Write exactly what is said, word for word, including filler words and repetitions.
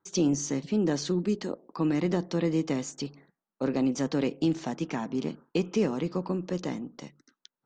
distinse fin da subito come redattore dei testi, organizzatore infaticabile e teorico competente.